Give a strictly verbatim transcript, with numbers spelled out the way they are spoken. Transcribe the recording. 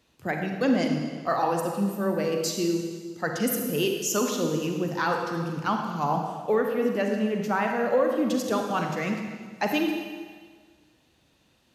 Pregnant women are always looking for a way to participate socially without drinking alcohol, or if you're the designated driver, or if you just don't want to drink. I think